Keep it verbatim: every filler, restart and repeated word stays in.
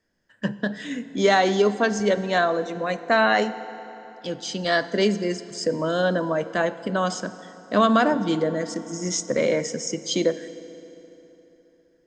E aí eu fazia a minha aula de Muay Thai, eu tinha três vezes por semana Muay Thai, porque, nossa, é uma maravilha, né? Você desestressa, você tira.